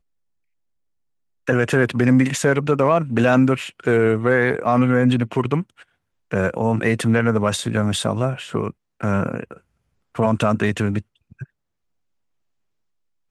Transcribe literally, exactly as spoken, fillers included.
Evet, evet, benim bilgisayarımda da var. Blender e, ve Unreal Engine'i kurdum. E, onun eğitimlerine de başlayacağım inşallah. Şu e, front-end eğitimi